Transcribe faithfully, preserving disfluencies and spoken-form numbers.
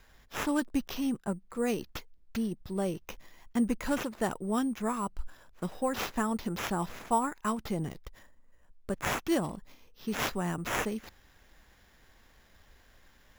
So it became a great, deep lake, and because of that one drop, the horse found himself far out in it. But still he swam safe.